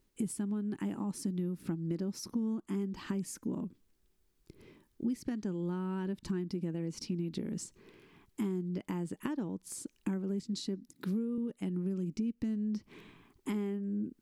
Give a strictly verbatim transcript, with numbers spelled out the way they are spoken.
is someone I also knew from middle school and high school. We spent a lot of time together as teenagers, and as adults, our relationship grew and really deepened, and